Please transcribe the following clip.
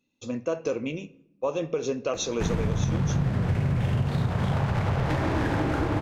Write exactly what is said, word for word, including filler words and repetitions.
l'esmentat termini poden presentar-se les al·legacions